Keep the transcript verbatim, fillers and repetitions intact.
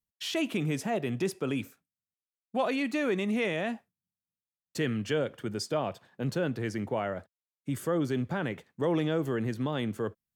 shaking his head in disbelief. "What are you doing in here?" Tim jerked with a start and turned to his inquirer. He froze in panic, rolling over in his mind for a